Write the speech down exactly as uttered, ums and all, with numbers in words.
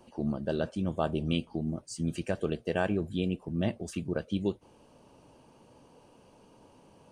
mecum, dal latino vade mecum, significato letterario vieni con me o figurativo